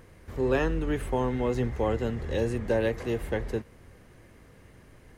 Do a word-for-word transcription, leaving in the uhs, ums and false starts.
Land reform was important as it directly affected